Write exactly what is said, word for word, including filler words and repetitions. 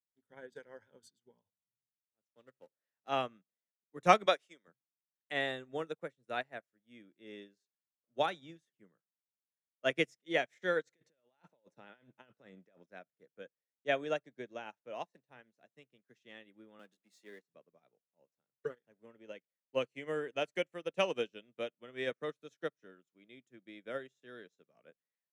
and cries at our house as well. That's wonderful. Um, we're talking about humor, and one of the questions I have for you is, why use humor? Like, it's, yeah, sure, it's good to laugh all the time. I'm, I'm playing devil's advocate, but yeah, we like a good laugh. But oftentimes, I think in Christianity, we want to just be serious about the Bible all the time. Right. Like, we want to be like, look, humor, that's good for the television, but when we approach the scriptures, we need to be very serious about it.